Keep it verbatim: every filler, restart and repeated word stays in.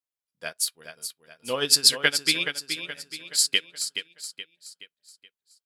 That's where that's where that noises are going to be. Skip, skip, skip, skip, skip, skip.